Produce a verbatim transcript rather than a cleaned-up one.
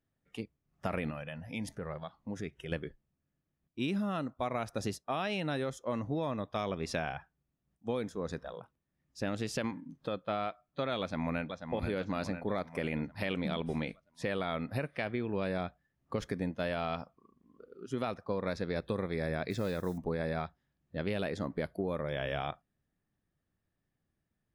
tarinoiden inspiroiva musiikkilevy. Ihan parasta, siis aina jos on huono talvisää, voin suositella. Se on siis se, tota, todella semmoinen pohjoismaisen kuratkelin helmi-albumi. Siellä on herkkää viulua ja kosketinta ja syvältä kouraisevia torvia ja isoja rumpuja ja, ja vielä isompia kuoroja. Ja